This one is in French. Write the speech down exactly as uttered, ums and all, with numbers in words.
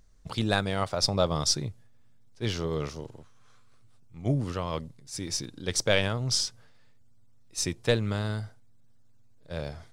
pris la meilleure façon d'avancer. Tu sais, je, je move, genre, c'est, c'est, l'expérience, c'est tellement... Euh,